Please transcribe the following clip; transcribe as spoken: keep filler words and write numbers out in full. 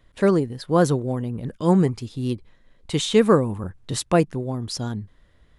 Surely this was a warning, an omen to heed, to shiver over, despite the warm sun.